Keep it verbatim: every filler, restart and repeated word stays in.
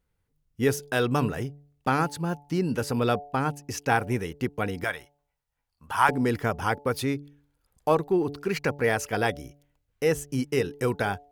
यस एल्बमलाई पाँचमा तिन दशमलव पाँच स्टार दिँदै टिप्पणी गरे। भाग मिल्खा भागपछि अर्को उत्कृष्ट प्रयासका लागि एस ई एल एउटा